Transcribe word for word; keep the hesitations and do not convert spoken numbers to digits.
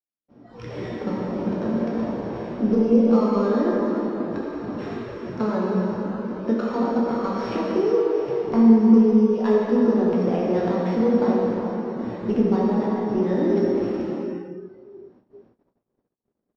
We are um, the call apostrophe, and we, I googled them today, they're actually like, you can buy them at theaters.